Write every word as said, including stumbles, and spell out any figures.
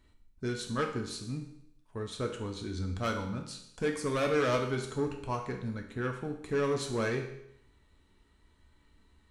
This Murchison, for such was his entitlements, takes the letter out of his coat pocket in a careful, careless way,